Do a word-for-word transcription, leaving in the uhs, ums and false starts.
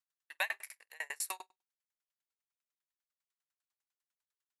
البنك. سو